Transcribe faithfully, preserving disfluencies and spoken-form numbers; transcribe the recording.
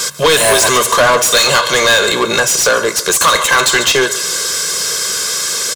weird yeah. wisdom of crowds thing happening there that you wouldn't necessarily expect. It's kind of counterintuitive.